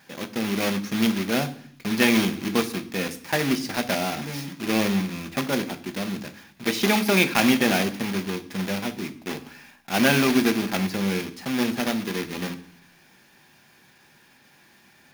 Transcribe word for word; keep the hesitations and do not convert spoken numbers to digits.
어떤 이런 분위기가 굉장히 입었을 때 스타일리시하다 네. 이런 평가를 받기도 합니다. 그러니까 실용성이 가미된 아이템들도 등장하고 있고 아날로그적인 감성을 찾는 사람들에게는